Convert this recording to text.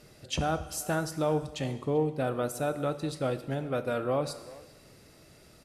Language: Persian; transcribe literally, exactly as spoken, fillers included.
چپ استانیسلاو لوتچنکو، در وسط لاتیس لایتمن و در راست